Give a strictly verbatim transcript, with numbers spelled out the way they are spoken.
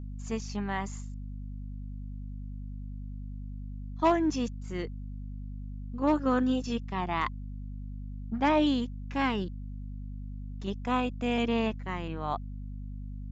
接します。本日ごごにじからだいいっかい議会定例会を